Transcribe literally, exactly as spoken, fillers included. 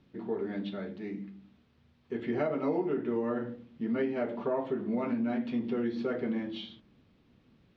quarter inch I D. If you have an older door, you may have Crawford one and nineteen thirty-second inch